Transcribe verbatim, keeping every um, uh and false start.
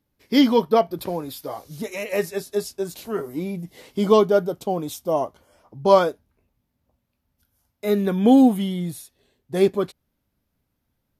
He looked up to Tony Stark. It's it's it's, it's true. He he looked up to Tony Stark, but in the movies they put